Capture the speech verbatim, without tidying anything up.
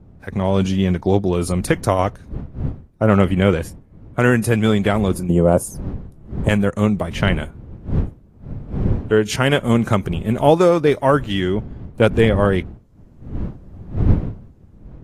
technology into globalism. TikTok, I don't know if you know this, one hundred ten million downloads in the U S, and they're owned by China. They're a China-owned company. And although they argue that they are a